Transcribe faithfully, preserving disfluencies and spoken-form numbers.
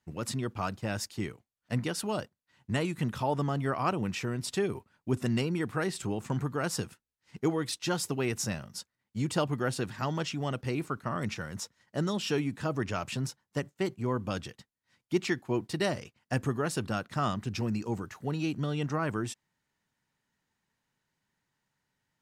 what's in your podcast queue. And guess what? Now you can call them on your auto insurance too with the Name Your Price tool from Progressive. It works just the way it sounds. You tell Progressive how much you want to pay for car insurance, and they'll show you coverage options that fit your budget. Get your quote today at Progressive dot com to join the over twenty-eight million drivers.